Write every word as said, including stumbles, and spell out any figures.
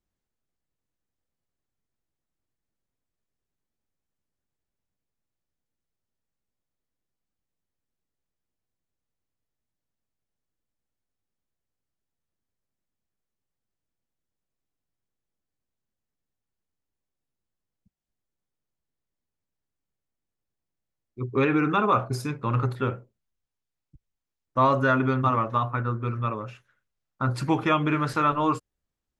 Yok, öyle bölümler var. Kesinlikle ona katılıyorum. Daha değerli bölümler var. Daha faydalı bölümler var. Hani tıp okuyan biri mesela ne olur